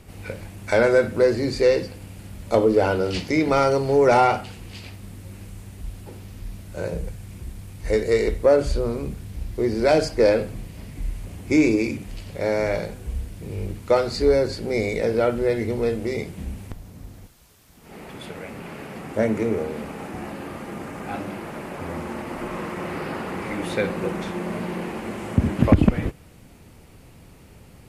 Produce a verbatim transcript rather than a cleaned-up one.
Another place he says, avajananti magamudha. A, a person who is rascal, he uh, considers me as an ordinary human being. Thank you. And you said that you prostrate